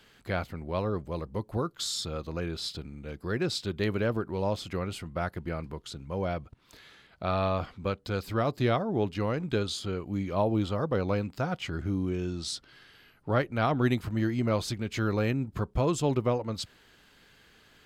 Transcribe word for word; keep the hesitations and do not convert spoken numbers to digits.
Catherine Weller of Weller Bookworks, uh, the latest and uh, greatest. Uh, David Everett will also join us from Back of Beyond Books in Moab. Uh, but uh, throughout the hour, we're joined, as uh, we always are, by Elaine Thatcher, who is right now, I'm reading from your email signature, Elaine, Proposal Developments.